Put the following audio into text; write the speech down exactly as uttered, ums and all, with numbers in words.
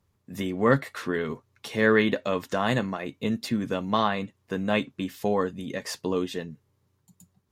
The work crew carried of dynamite into the mine the night before the explosion.